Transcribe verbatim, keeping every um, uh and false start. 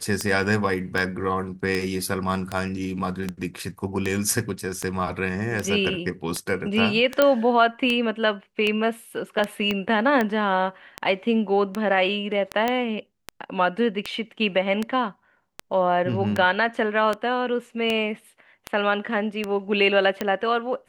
अच्छे से याद है, वाइट बैकग्राउंड पे ये सलमान खान जी माधुरी दीक्षित को गुलेल से कुछ ऐसे मार रहे हैं, जी। ऐसा करके पोस्टर जी, था। ये तो बहुत ही मतलब फेमस उसका सीन था ना, जहाँ आई थिंक गोद भराई रहता है माधुरी दीक्षित की बहन का, और वो हम्म। गाना चल रहा होता है और उसमें स- सलमान खान जी वो गुलेल वाला चलाते हैं, और वो